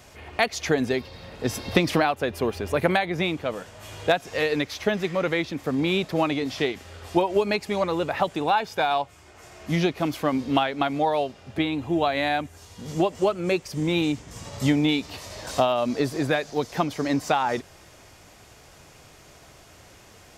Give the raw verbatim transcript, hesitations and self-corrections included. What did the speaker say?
Extrinsic is things from outside sources, like a magazine cover. That's an extrinsic motivation for me to want to get in shape. What, what makes me want to live a healthy lifestyle usually comes from my, my moral being, who I am. What, what makes me unique um, is, is that what comes from inside.